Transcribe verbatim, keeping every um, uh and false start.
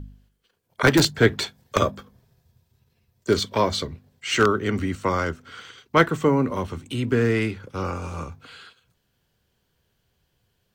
I just picked up this awesome Shure M V five microphone off of eBay. Uh,